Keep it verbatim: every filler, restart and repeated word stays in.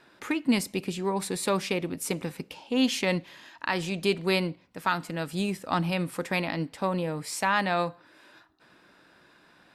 Preakness, because you were also associated with simplification, as you did win the Fountain of Youth on him for trainer Antonio Sano.